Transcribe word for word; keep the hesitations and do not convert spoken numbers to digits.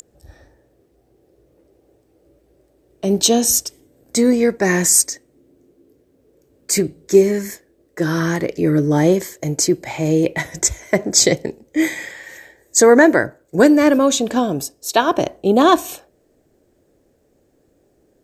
And just do your best to give God your life and to pay attention. So remember, when that emotion comes, stop it. Enough.